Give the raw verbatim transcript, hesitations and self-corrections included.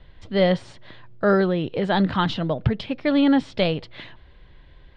this early is unconscionable, particularly in a state